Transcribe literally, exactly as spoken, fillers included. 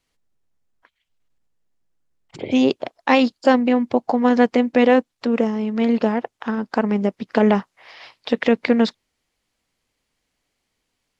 Sí, ahí cambia un poco más la temperatura de Melgar a Carmen de Apicalá. Yo creo que unos